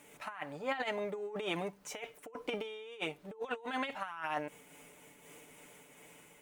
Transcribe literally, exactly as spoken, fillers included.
ผ่านเหี้ยอะไรมึงดูดิมึงเช็คฟุตดีๆดูก็รู้แม่งไม่ผ่าน